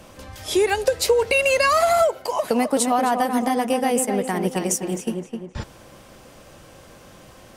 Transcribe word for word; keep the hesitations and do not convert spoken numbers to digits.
ये रंग तो छूट ही नहीं रहा। तुम्हें कुछ और आधा घंटा लगेगा इसे मिटाने के लिए सुनी थी।